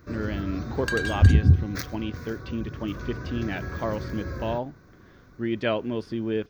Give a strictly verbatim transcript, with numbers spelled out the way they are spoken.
and corporate lobbyist from twenty thirteen to twenty fifteen at Carl Smith Ball, where you dealt mostly with